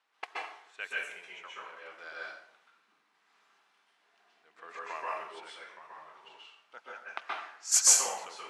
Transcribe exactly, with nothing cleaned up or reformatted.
Second King shortly after that. The First Chronicles, Second Chronicles. So on and so